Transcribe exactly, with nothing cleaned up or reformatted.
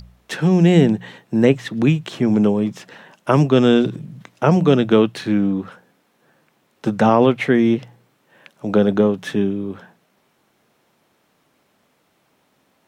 Tune in next week, humanoids. I'm gonna I'm gonna go to the Dollar Tree. I'm gonna go to